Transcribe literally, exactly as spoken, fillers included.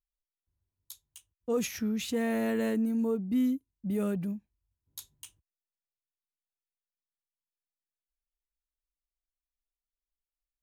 Oṣù Ṣẹẹrẹ ni mo bí Bíọ́dún.